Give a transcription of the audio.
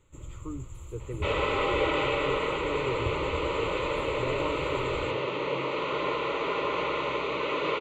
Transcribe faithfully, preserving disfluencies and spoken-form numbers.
truth that they were